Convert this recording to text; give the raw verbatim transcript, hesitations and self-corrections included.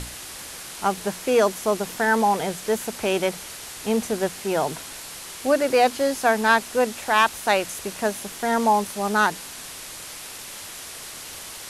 of the field so the pheromone is dissipated into the field. Wooded edges are not good trap sites because the pheromones will not